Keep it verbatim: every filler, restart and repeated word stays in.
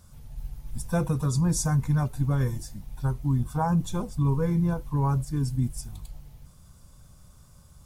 È stata trasmessa anche in altri paesi, tra cui Francia, Slovenia, Croazia e Svizzera.